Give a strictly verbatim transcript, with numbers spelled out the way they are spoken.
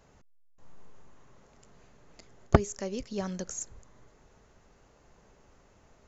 поисковик яндекс